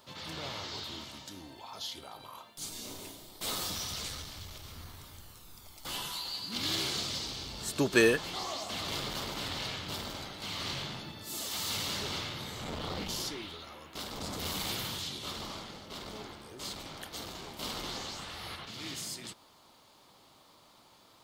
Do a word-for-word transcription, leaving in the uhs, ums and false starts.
What will you do, Hashirama? Stupid.